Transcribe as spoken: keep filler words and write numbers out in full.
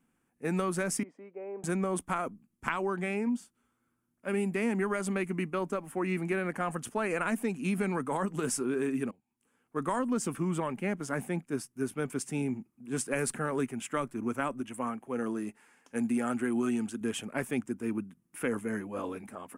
in those S E C games, in those pow power games, I mean, damn, your resume could be built up before you even get into conference play. And I think even regardless, of, you know, regardless of who's on campus, I think this this Memphis team, just as currently constructed, without the Javon Quinterly and DeAndre Williams addition, I think that they would fare very well in conference.